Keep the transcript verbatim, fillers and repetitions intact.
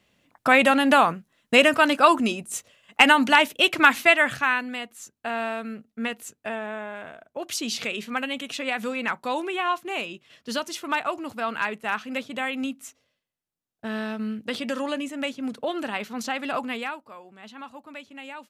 Kan je dan en dan? Nee, dan kan ik ook niet. En dan blijf ik maar verder gaan met, um, met uh, opties geven. Maar dan denk ik zo, ja, wil je nou komen, ja of nee? Dus dat is voor mij ook nog wel een uitdaging. Dat je daar niet... Um, dat je de rollen niet een beetje moet omdrijven. Want zij willen ook naar jou komen. En zij mag ook een beetje naar jou